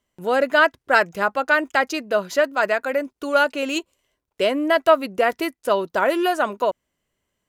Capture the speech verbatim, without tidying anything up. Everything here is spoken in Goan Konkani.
वर्गांत प्राध्यापकान ताची दहशतवाद्याकडेन तुळा केली तेन्ना तो विद्यार्थी चवताळिल्लो सामको.